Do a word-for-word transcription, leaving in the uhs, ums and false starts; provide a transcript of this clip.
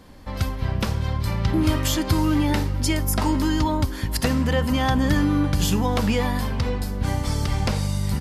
Nieprzytulnie dziecku było w tym drewnianym żłobie.